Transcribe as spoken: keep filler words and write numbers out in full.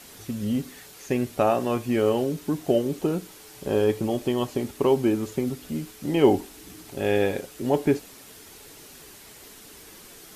conseguir sentar no avião por conta é, que não tem um assento para obeso, sendo que, meu, é, uma pessoa